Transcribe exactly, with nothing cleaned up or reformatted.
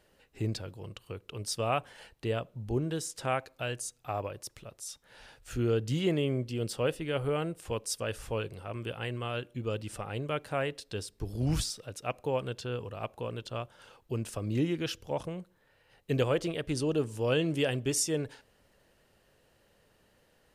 Hintergrund rückt, und zwar der Bundestag als Arbeitsplatz. Für diejenigen, die uns häufiger hören, vor zwei Folgen haben wir einmal über die Vereinbarkeit des Berufs als Abgeordnete oder Abgeordneter und Familie gesprochen. In der heutigen Episode wollen wir ein bisschen